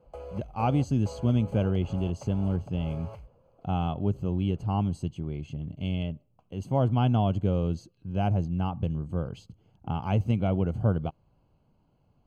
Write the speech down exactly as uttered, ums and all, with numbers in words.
the, obviously the Swimming Federation did a similar thing uh, with the Leah Thomas situation, and as far as my knowledge goes, that has not been reversed. Uh, I think I would have heard about